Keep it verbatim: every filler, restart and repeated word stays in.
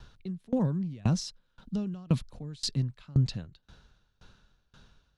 In form, yes, though not, of course, in content.